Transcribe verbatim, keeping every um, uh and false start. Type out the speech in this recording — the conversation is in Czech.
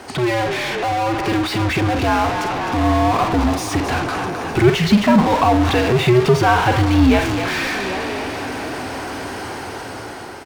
je, kterou si můžeme brát a pomoct si tak. Proč říkám o auře, že je to záhadný jev?